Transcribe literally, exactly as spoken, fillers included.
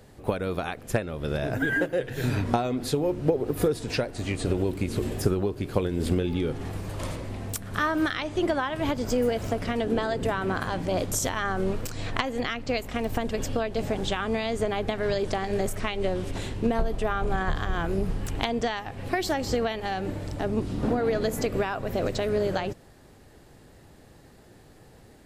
Quite over Act ten over there. um, so, what, what first attracted you to the Wilkie to the Wilkie Collins milieu? Um, I think a lot of it had to do with the kind of melodrama of it. Um, as an actor, it's kind of fun to explore different genres, and I'd never really done this kind of melodrama. Um, and uh, Herschel actually went a, a more realistic route with it, which I really liked.